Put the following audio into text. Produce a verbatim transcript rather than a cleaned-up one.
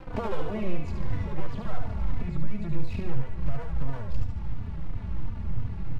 full of weeds. But guess what? These weeds are just here to make better growth.